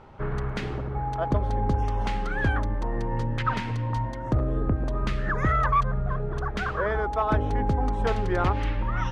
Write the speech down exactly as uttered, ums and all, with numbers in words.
Attention. Et le parachute fonctionne bien.